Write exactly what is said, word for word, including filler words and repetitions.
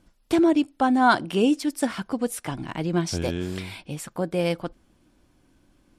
ても立派な芸術博物館がありまして、えー、そこでこ